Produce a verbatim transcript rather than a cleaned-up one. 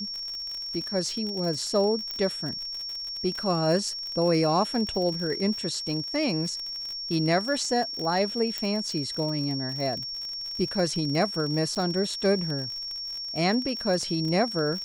because he was so different. Because, though he often told her interesting things, he never set lively fancies going in her head, because he never misunderstood her, and because he never